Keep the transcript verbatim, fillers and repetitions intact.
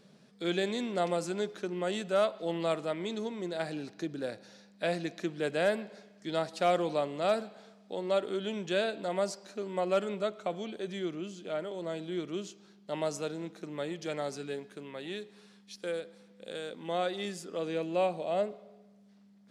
Ölenin namazını kılmayı da onlardan minhum min ehlil kıble. Ehli kıbleden günahkar olanlar, onlar ölünce namaz kılmalarını da kabul ediyoruz. Yani onaylıyoruz. Namazlarını kılmayı, cenazelerini kılmayı. İşte e, Maiz radıyallahu anh